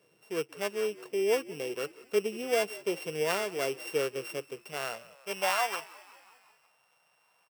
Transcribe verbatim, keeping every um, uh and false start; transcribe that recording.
recovery coordinator for the U S Fish and Wildlife Service at the time. And now it's